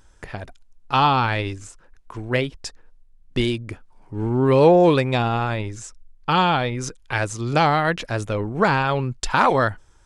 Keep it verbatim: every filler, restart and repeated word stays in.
had eyes, great, big, rolling eyes, eyes as large as the round tower.